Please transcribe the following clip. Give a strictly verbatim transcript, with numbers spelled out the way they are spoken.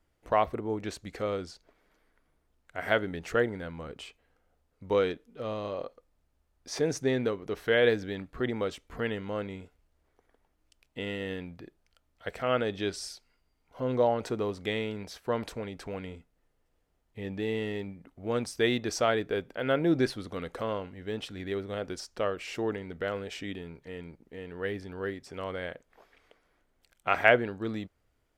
profitable just because I haven't been trading that much. But uh, since then, the the Fed has been pretty much printing money, and I kind of just hung on to those gains from twenty twenty. And then once they decided that, and I knew this was going to come eventually, they was going to have to start shorting the balance sheet and, and, and raising rates and all that. I haven't really